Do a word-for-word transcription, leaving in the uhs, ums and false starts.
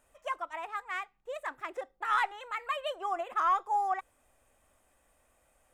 เกี่ยวกับอะไรทั้งนั้นที่สำคัญคือตอนนี้มันไม่ได้อยู่ในท้องกูแล้ว